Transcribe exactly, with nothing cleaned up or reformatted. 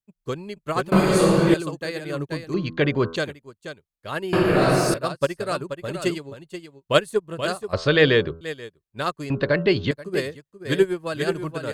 కొన్ని ప్రాథమిక సౌకర్యాలు ఉంటాయని అనుకుంటూ ఇక్కడికి వచ్చాను, కానీ ఇక్కడ సగం పరికరాలు పనిచెయ్యవు. పరిశుభ్రత అసలే లేదు. నాకు ఇంతకంటే ఎక్కువే విలువివ్వాలి అనుకుంటున్నాను.